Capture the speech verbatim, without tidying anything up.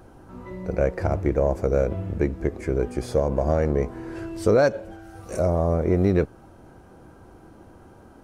that I copied off of that big picture that you saw behind me. So that, uh, you need a